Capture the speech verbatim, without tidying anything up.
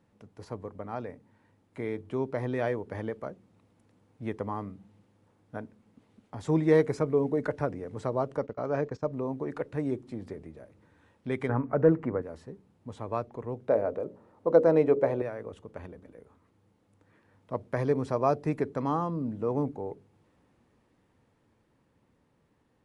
तसव्वुर बना लें कि जो पहले आए वो पहले पाए। ये तमाम असूल यह है कि सब लोगों को इकट्ठा दिया है। मुसावात का तकाज़ा है कि सब लोगों को इकट्ठा ही एक चीज़ दे दी जाए, लेकिन हम अदल की वजह से मुसावात को रोकता है अदल। वो कहता है नहीं, जो पहले आएगा उसको पहले मिलेगा। तो अब पहले मुसावात थी कि तमाम लोगों को